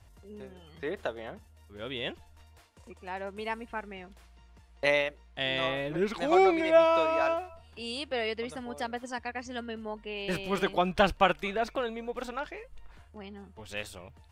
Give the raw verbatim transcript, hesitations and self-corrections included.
Mm. Sí, está bien. ¿Lo veo bien? Sí, claro. Mira mi farmeo. Eh, eh no, mejor no mire mi historial. Y, pero yo te he visto muchas veces sacar casi lo mismo que... ¿Después de cuántas partidas con el mismo personaje? Bueno. Pues eso.